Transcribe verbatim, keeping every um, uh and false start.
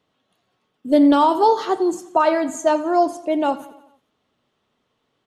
The novel has inspired several spin-off.